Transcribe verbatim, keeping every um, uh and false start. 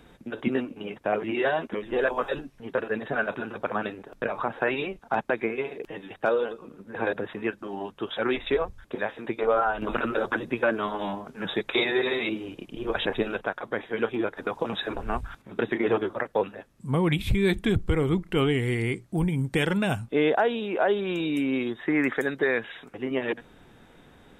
no tienen ni estabilidad, estabilidad laboral, ni pertenecen a la planta permanente. Trabajas ahí hasta que el Estado deja de prescindir tu, tu servicio, que la gente que va nombrando la política no, no se quede y, y vaya haciendo estas capas geológicas que todos conocemos, ¿no? Me parece que es lo que corresponde. Mauricio, ¿esto es producto de una interna? Eh, hay, hay, sí, diferentes líneas de